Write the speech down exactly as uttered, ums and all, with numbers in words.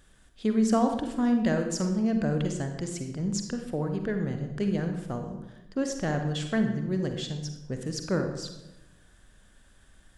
He resolved to find out something about his antecedents before he permitted the young fellow to establish friendly relations with his girls.